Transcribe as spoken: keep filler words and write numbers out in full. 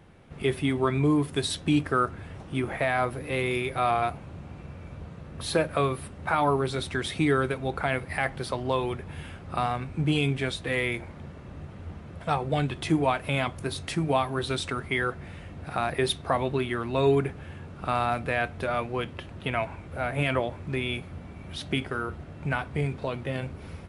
If you remove the speaker, you have a uh, set of power resistors here that will kind of act as a load. Um, being just a uh, one to two watt amp, this two watt resistor here uh, is probably your load uh, that uh, would, you know, uh, handle the speaker not being plugged in.